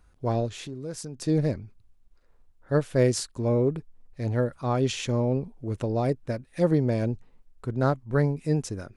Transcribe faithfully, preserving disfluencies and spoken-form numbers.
while she listened to him. Her face glowed, and her eyes shone with a light that every man could not bring into them.